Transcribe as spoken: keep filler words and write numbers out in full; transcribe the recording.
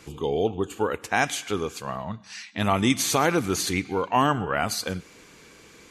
of gold, which were attached to the throne, and on each side of the seat were armrests, and